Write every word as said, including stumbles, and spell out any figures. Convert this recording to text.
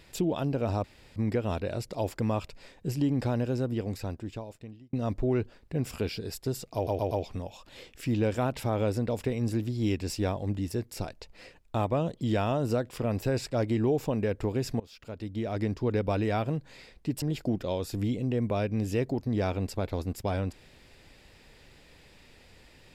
Zu andere haben gerade erst aufgemacht. Es liegen keine Reservierungshandtücher auf den Liegen am Pool, denn frisch ist es auch, auch noch. Viele Radfahrer sind auf der Insel wie jedes Jahr um diese Zeit. Aber ja, sagt Francesc Aguiló von der Tourismusstrategieagentur der Balearen, die ziemlich gut aus, wie in den beiden sehr guten Jahren zweitausendzweiundzwanzig